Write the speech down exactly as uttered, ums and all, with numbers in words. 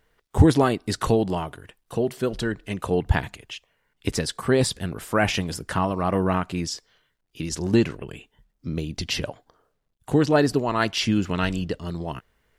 Coors Light is cold lagered, cold filtered, and cold packaged. It's as crisp and refreshing as the Colorado Rockies. It is literally made to chill. Coors Light is the one I choose when I need to unwind.